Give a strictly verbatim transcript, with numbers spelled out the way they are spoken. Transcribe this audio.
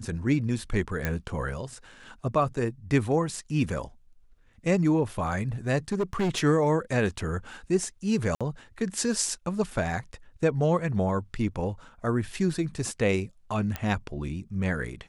and read newspaper editorials about the divorce evil. And you will find that to the preacher or editor, this evil consists of the fact that more and more people are refusing to stay unhappily married.